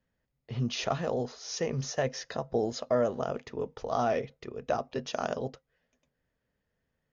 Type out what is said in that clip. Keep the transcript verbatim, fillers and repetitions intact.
In Chile, same-sex couples are allowed to apply to adopt a child.